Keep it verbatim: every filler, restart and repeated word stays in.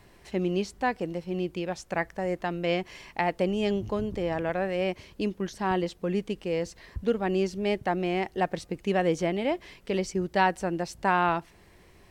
feminista, que en definitiva es tracta de també eh, tenir en compte a l'hora d'impulsar les polítiques d'urbanisme també la perspectiva de gènere, que les ciutats han d'estar